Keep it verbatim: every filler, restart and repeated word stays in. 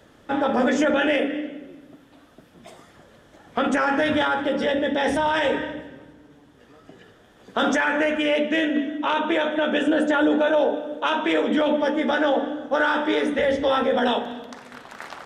का भविष्य बने। हम चाहते हैं कि आपके जेब में पैसा आए। हम चाहते हैं कि एक दिन आप भी अपना बिजनेस चालू करो, आप भी उद्योगपति बनो और आप भी इस देश को आगे बढ़ाओ।